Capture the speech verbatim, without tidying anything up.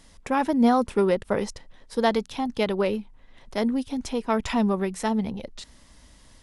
Drive a nail through it first, so that it can't get away. Then we can take our time over examining it.